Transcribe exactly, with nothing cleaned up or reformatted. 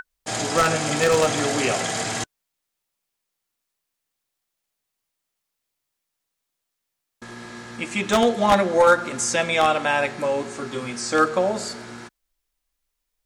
You run in the middle of your wheel. If you don't want to work in semi-automatic mode for doing circles,